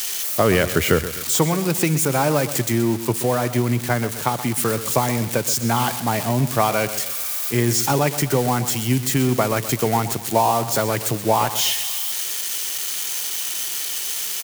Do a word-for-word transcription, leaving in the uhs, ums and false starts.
Oh, yeah, for sure. So one of the things that I like to do before I do any kind of copy for a client that's not my own product is I like to go onto YouTube, I like to go onto blogs, I like to watch